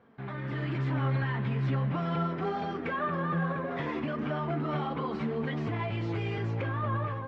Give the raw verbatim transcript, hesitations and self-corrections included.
Until you talk like it's your bubble gum, you're blowing bubbles till the taste is gone.